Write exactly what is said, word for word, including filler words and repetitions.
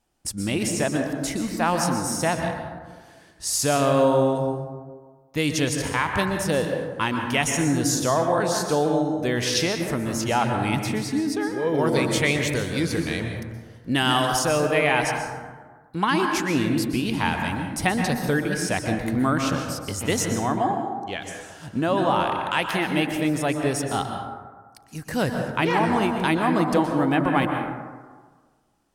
It's May seventh, two thousand seven. So they just happened to, I'm guessing the Star Wars stole their shit from this Yahoo Answers user? Whoa, or they changed their username. No, so they asked, my dreams be having ten to thirty second commercials. Is this normal? Yes. No lie, I can't make things like this up. You could. I normally I normally don't remember my